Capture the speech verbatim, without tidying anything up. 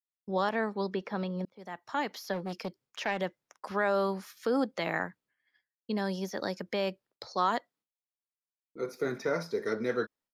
water will be coming in through that pipe, so we could try to grow food there. You know, use it like a big plot. That's fantastic. I've never